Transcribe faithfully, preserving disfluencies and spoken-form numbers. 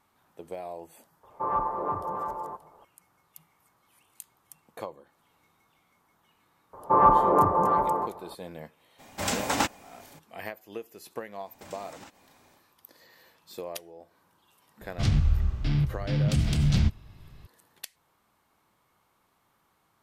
the valve cover. So I can put this in there. I have to lift the spring off the bottom, so I will kind of pry it up.